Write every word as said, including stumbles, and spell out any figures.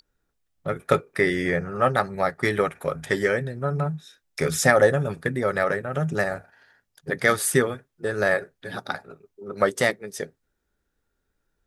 Nó cực kỳ, nó nằm ngoài quy luật của thế giới, nên nó nó kiểu sao đấy, nó là một cái điều nào đấy nó rất là là cao siêu ấy. Nên là mấy trang nên sự